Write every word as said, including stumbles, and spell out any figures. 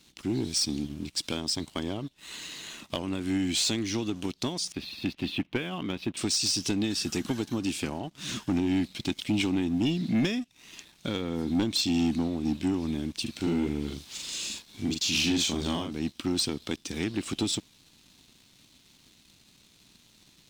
C'est une expérience incroyable. Alors on a vu cinq jours de beau temps, c'était, c'était super, mais cette fois-ci, cette année, c'était complètement différent. On a eu peut-être qu'une journée et demie, mais euh, même si, bon, au début, on est un petit peu euh, mitigé sur les ah, ben, il pleut, ça va pas être terrible, les photos sont